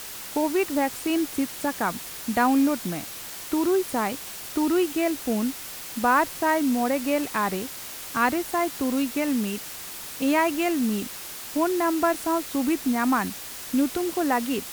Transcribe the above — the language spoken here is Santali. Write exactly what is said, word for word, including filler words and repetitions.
ᱠᱳᱵᱷᱤᱰ ᱣᱮᱠᱥᱤᱱ ᱥᱤᱫ ᱥᱟᱠᱟᱢ ᱰᱟᱣᱩᱱᱞᱳᱰ ᱢᱮ ᱛᱩᱨᱩᱭ ᱥᱟᱭ ᱛᱩᱨᱩᱭ ᱜᱮᱞ ᱯᱩᱱ, ᱵᱟᱨ ᱥᱟᱭ ᱢᱚᱲᱮ ᱜᱮᱞ ᱟᱨᱮ, ᱟᱨᱮ ᱥᱟᱭ ᱛᱩᱨᱩᱭ ᱜᱮᱞ ᱢᱤᱫ, ᱮᱭᱟᱭ ᱜᱮᱞ ᱢᱤᱫ ᱯᱷᱚᱱ ᱱᱚᱢᱵᱚᱨ ᱥᱟᱣ ᱥᱩᱵᱤᱫᱷ ᱧᱟᱢᱟᱱ ᱧᱩᱛᱩᱢ ᱠᱚ ᱞᱟᱹᱜᱤᱫ